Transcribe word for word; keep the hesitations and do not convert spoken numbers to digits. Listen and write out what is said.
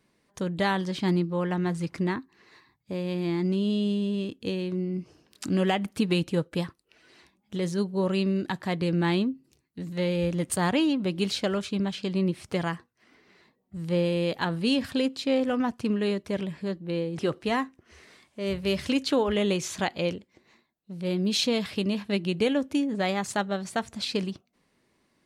תודה על זה שאני בעולם הזקנה. אני נולדתי באתיופיה, לזוג הורים אקדמיים, ולצערי בגיל שלוש אמא שלי נפטרה. ואבי החליט שלא מתאים לו יותר לחיות באתיופיה, והחליט שהוא עולה לישראל. ומי שחינך וגידל אותי זה היה סבא וסבתא שלי.